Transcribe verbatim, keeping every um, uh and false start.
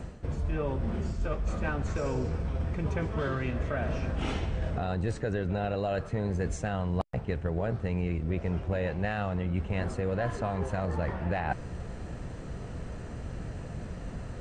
Still so, sounds so contemporary and fresh. Uh, just because there's not a lot of tunes that sound like it, for one thing, you, we can play it now and you can't say, well, that song sounds like that.